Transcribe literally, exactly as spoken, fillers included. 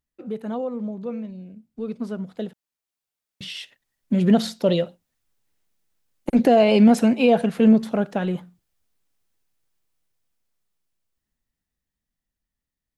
بيتناول الموضوع من وجهة نظر مختلفة، مش مش بنفس الطريقة. انت مثلا ايه اخر فيلم اتفرجت عليه؟